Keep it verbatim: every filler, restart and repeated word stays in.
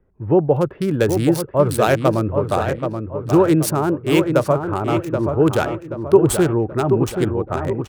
وہ بہت ہی لذیذ اور ذائقہ مند ہوتا ہے۔ جو انسان ایک دفعہ کھانا شروع ہو جائے تو اسے روکنا مشکل ہوتا ہے۔